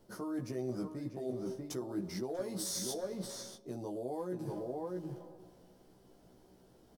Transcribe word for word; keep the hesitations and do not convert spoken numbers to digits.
encouraging the people to rejoice in the Lord.